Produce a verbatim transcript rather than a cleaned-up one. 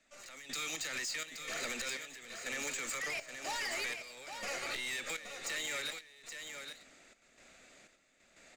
También tuve muchas lesiones, lamentablemente me lesioné mucho en Ferro, pero bueno, y después este año, este año